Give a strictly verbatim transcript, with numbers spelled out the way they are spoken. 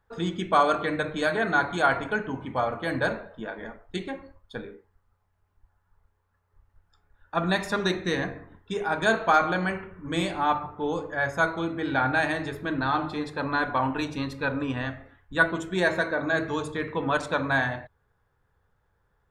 Three की power के under किया गया, ना कि आर्टिकल टू की पावर के अंडर किया गया। ठीक है, चलिए अब नेक्स्ट हम देखते हैं कि अगर पार्लियामेंट में आपको ऐसा कोई बिल लाना है जिसमें नाम चेंज करना है, बाउंड्री चेंज करनी है, या कुछ भी ऐसा करना है, दो स्टेट को मर्ज करना है,